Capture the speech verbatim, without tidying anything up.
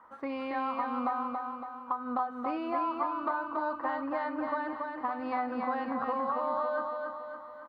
Hambasia hamba ko kanyan kwen kanyan kwen ko